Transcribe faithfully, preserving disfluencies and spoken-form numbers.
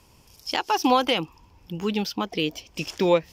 Сейчас посмотрим. Будем смотреть. Ты кто?